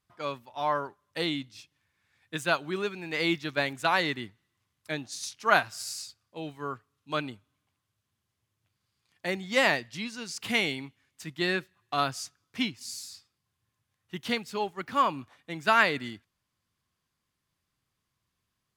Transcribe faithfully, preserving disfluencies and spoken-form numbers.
of our age is that we live in an age of anxiety and stress over money. And yet, Jesus came to give us peace. He came to overcome anxiety.